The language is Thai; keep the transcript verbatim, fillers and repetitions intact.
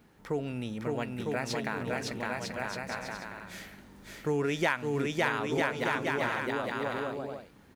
พรุ่งนี้มันวันหยุดราชการราชการราชการรู้หรือยังรู้หรือยังรู้หรือยัง